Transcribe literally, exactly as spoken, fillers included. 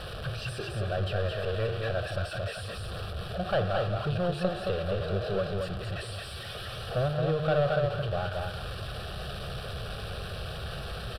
アクシスの代表をやっている原田さんです。今回は目標設定の方法についてです。この内容から分かることは、